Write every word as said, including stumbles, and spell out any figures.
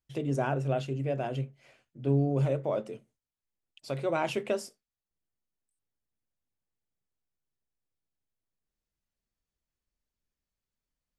roteirizada, sei lá, cheia de verdade do Harry Potter. Só que eu acho que as.